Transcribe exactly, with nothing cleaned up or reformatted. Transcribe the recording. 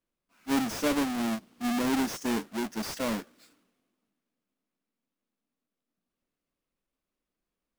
Then suddenly you noticed it with a start.